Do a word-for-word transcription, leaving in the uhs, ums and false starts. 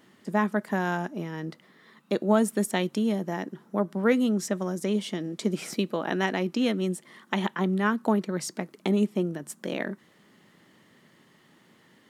of Africa, and it was this idea that we're bringing civilization to these people, and that idea means I, I'm not going to respect anything that's there.